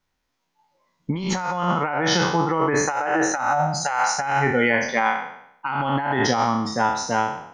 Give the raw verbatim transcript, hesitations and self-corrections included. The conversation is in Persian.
میتوان روش خود را به سبد سهام سبزتر هدایت کرد، اما نه به جهانی سبزتر.